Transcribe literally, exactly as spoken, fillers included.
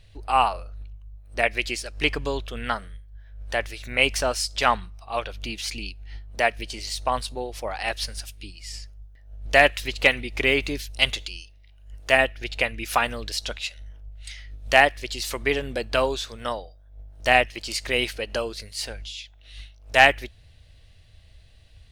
to all, that which is applicable to none, that which makes us jump out of deep sleep, that which is responsible for our absence of peace, that which can be creative entity, that which can be final destruction, that which is forbidden by those who know, that which is craved by those in search, that which